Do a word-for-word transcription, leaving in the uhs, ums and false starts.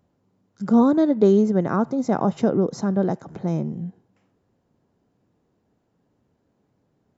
Gone are the days when outings at Orchard Road sounded like a plan